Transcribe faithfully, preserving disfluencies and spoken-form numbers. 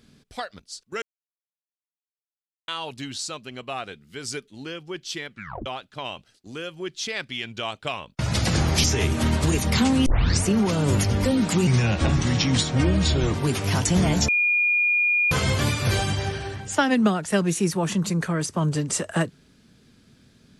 Apartments. Now do something about it. Visit live with champion dot com. live with champion dot com. C. With Curry SeaWorld. Go greener and reduce water with cutting edge. Simon Marks, L B C's Washington correspondent. Uh,